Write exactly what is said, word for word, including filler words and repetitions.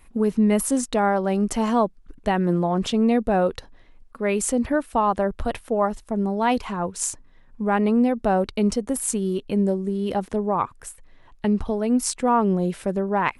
With Missus Darling to help them in launching their boat, Grace and her father put forth from the lighthouse, running their boat into the sea in the lee of the rocks, and pulling strongly for the wreck.